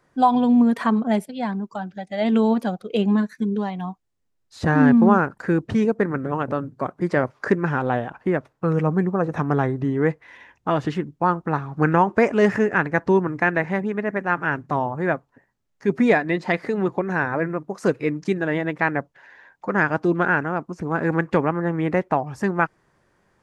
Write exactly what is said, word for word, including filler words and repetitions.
ลองลงมือทำอะไรสักอย่างดูก่อนเผื่อจะได้รู้จากตัวเองมากขึ้นด้วยเนาะใช่อืมเพราะว่าคือพี่ก็เป็นเหมือนน้องอะตอนก่อนพี่จะแบบขึ้นมหาลัยอะพี่แบบเออเราไม่รู้ว่าเราจะทำอะไรดีเว้ยเราใช้ชีวิตว่างเปล่าเหมือนน้องเป๊ะเลยคืออ่านการ์ตูนเหมือนกันแต่แค่พี่ไม่ได้ไปตามอ่านต่อพี่แบบคือพี่อะเน้นใช้เครื่องมือค้นหาเป็นพวกเสิร์ชเอนจินอะไรเงี้ยในการแบบค้นหาการ์ตูนมาอ่านแล้วแบบรู้สึกว่าเออมันจบแล้วมันยังมีได้ต่อซึ่งบาง